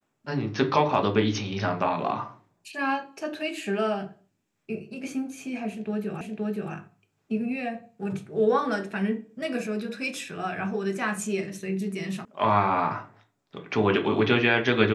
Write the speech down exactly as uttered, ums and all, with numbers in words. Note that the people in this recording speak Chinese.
那你这高考都被疫情影响到了。是啊，他推迟了一一个星期还是多久啊？是多久啊？一个月？我我忘了，反正那个时候就推迟了，然后我的假期也随之减少。哇，就我就我我就觉得这个就。